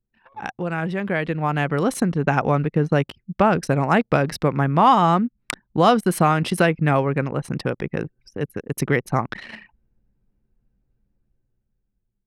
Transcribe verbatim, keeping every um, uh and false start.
Uh, when I was younger, I didn't wanna ever listen to that one because, like, bugs, I don't like bugs, but my mom loves the song. She's like, "No, we're gonna listen to it because it's a it's a great song."